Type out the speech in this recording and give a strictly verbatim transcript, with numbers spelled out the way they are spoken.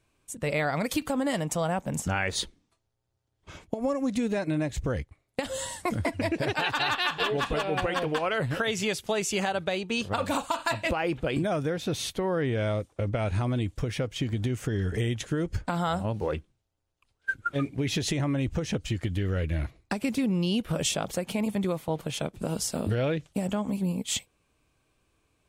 the air. I'm going to keep coming in until it happens. Nice. Well, why don't we do that in the next break? we'll, break, we'll break the water. Craziest place you had a baby? Right. Oh, God. A baby. No, there's a story out about how many push-ups you could do for your age group. Uh-huh. Oh, boy. And we should see how many push-ups you could do right now. I could do knee push-ups. I can't even do a full push-up, though. So Really? Yeah, don't make me... Sh-